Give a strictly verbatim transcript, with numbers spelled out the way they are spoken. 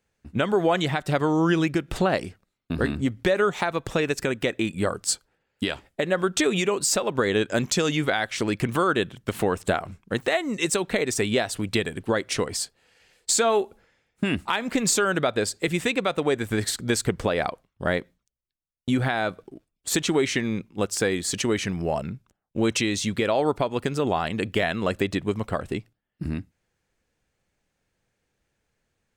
Number one, you have to have a really good play. Right? Mm-hmm. You better have a play that's going to get eight yards. Yeah. And number two, you don't celebrate it until you've actually converted the fourth down. Right? Then it's okay to say, yes, we did it. Right choice. So hmm. I'm concerned about this. If you think about the way that this, this could play out, right? You have situation, let's say situation one, which is you get all Republicans aligned, again, like they did with McCarthy. Mm-hmm.